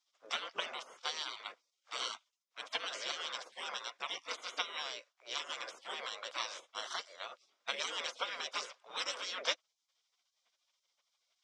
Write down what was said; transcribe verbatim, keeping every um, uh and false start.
don't understand. Someone's yelling and screaming. I'm not necessarily yelling and screaming because I hate you. I'm yelling and screaming because whatever you did